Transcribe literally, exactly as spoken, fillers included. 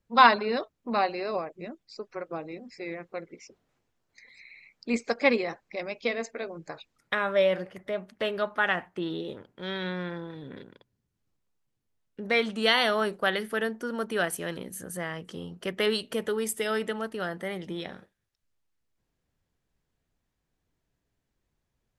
Válido, válido, válido, súper válido, sí, de acuerdo. Listo, querida, ¿qué me quieres preguntar? A ver, ¿qué te tengo para ti? Mm, del día de hoy, ¿cuáles fueron tus motivaciones? O sea, ¿qué, qué te vi, qué tuviste hoy de motivante en el día?